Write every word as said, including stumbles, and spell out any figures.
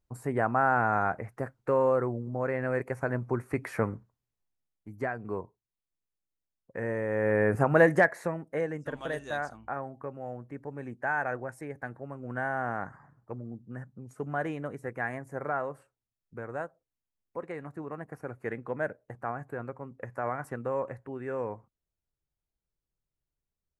¿Cómo se llama este actor, un moreno, el que sale en Pulp Fiction y Django? Eh, Samuel L. Jackson, él Samuel L. interpreta Jackson. a un como un tipo militar, algo así. Están como en una, como un, un- un submarino y se quedan encerrados, ¿verdad? Porque hay unos tiburones que se los quieren comer. Estaban estudiando con, estaban haciendo estudios.